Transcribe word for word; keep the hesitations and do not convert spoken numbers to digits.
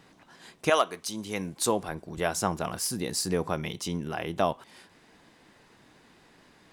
Kellogg 今天周盘股价上涨了 四点四六块美金，来到